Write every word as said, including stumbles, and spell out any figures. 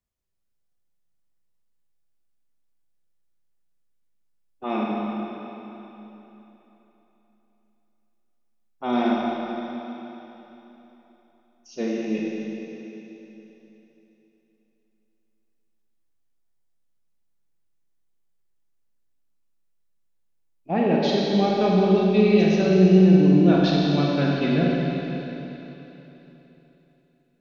हाँ हाँ, सही है। भाई अक्षय कुमार का बोलोगे, ऐसा नहीं मैं बोलूंगा अक्षय कुमार का अकेला।